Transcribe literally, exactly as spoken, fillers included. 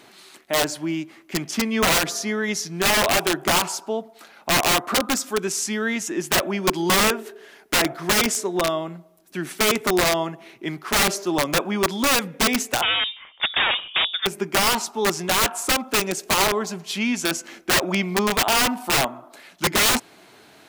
as we continue our series, No Other Gospel. Our, our purpose for this series is that we would live by grace alone, through faith alone, in Christ alone. That we would live based on, because the gospel is not something as followers of Jesus that we move on from. The gospel